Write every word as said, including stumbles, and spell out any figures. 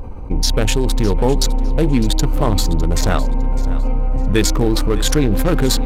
Special steel bolts are used to fasten the nacelle. This calls for extreme focus